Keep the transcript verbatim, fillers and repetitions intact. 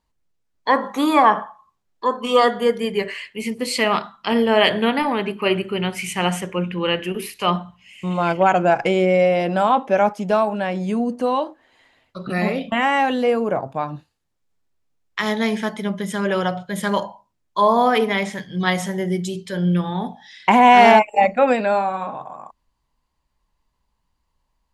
Oddio, oddio, oddio, oddio, oddio. Mi sento scema. Allora, non è uno di quelli di cui non si sa la sepoltura, giusto? Ma guarda, eh, no, però ti do un aiuto, Ok. non è l'Europa. Ah, no, infatti non pensavo all'Europa, pensavo o in Aless- ma Alessandria d'Egitto, no. Eh, Eh, come no?